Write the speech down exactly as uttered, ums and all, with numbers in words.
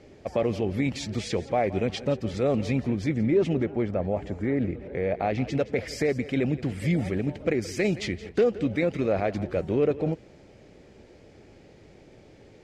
Para os ouvintes do seu pai durante tantos anos, inclusive mesmo depois da morte dele, é, a gente ainda percebe que ele é muito vivo, ele é muito presente, tanto dentro da Rádio Educadora como